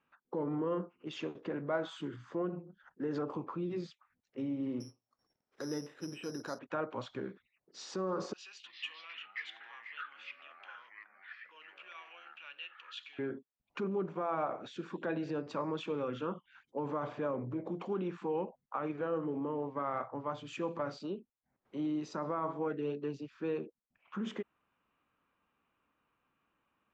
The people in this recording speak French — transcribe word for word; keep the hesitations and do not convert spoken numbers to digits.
comment et sur quelle base se fondent les entreprises et les distributions de capital, parce que sans, sans ces structures-là, je pense qu'on va vraiment finir par, par ne plus avoir une planète, parce que tout le monde va se focaliser entièrement sur l'argent. On va faire beaucoup trop d'efforts. Arrivé à un moment, on va, on va se surpasser et ça va avoir des, des effets plus que